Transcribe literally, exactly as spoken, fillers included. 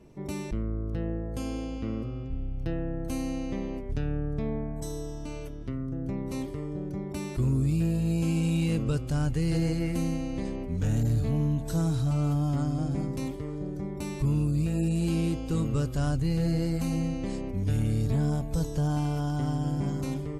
कोई ये बता दे मैं हूँ कहाँ, कोई तो बता दे मेरा पता।